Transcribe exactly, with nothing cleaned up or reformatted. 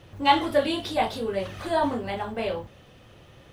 งั้นกูจะรีบเคลียร์คิวเลยเพื่อมึงและน้องเบล